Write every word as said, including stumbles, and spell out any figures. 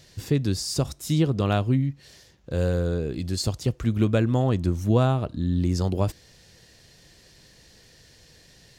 Le fait de sortir dans la rue euh, et de sortir plus globalement et de voir les endroits